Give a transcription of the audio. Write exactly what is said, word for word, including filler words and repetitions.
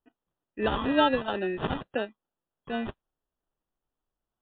La vida de baloncesto.